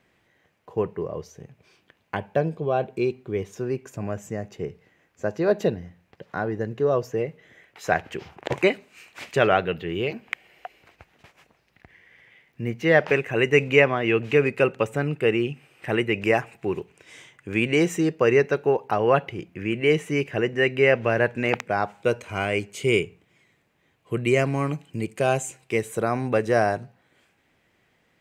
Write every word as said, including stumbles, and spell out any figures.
ખોટું આવશે. આતંકવાદ એક વૈશ્વિક સમસ્યા છે. સાચી વાત છે ને? તો આ વિધાન કેવું આવશે? સાચું. ઓકે, ચાલો આગળ જોઈએ. નીચે આપેલ ખાલી જગ્યામાં યોગ્ય વિકલ્પ પસંદ કરી ખાલી જગ્યા પૂરો. વિદેશી પર્યટકો આવવાથી વિદેશી ખાલી જગ્યા ભારતને પ્રાપ્ત થાય છે. હુડિયામણ, નિકાસ કે શ્રમ બજાર